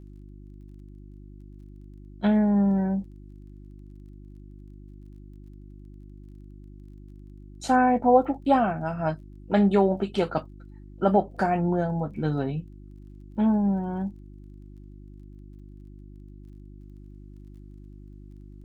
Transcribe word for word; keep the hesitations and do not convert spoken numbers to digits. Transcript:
อืม ใช่ เพราะว่าทุกอย่างอะค่ะมันโยงไปเกี่ยวกับระบบการเมืองหมดเลยอืม